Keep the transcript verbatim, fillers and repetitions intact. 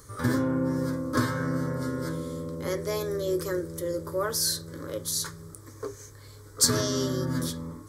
And then you come to the chorus, which take